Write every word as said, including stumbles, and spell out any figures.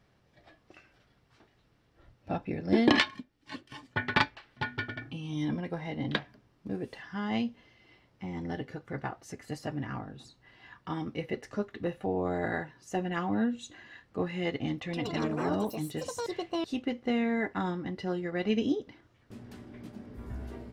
Pop your lid. And I'm going to go ahead and move it to high and let it cook for about six to seven hours. Um, if it's cooked before seven hours, go ahead and turn it down low and just keep it there um, until you're ready to eat.